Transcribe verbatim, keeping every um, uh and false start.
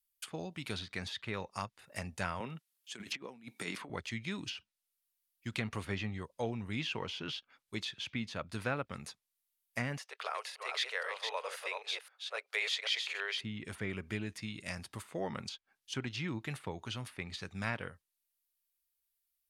useful because it can scale up and down so that you only pay for what you use. You can provision your own resources, which speeds up development. And the cloud takes care of a lot of things, like basic security, availability, and performance, so that you can focus on things that matter.